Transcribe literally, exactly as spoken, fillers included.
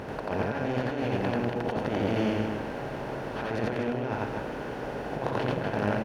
ก่อนหน้านี้ก็ยังทำปกติใครจะไปรู้ล่ะว่าเขาคิดแบบนั้น